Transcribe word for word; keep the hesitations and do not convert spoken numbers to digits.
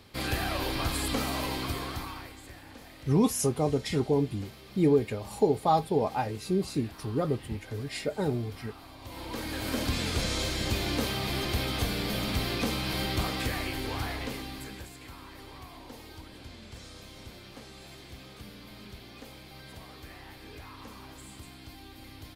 如此高的质光比意味着后发座矮星系主要的组成是暗物质。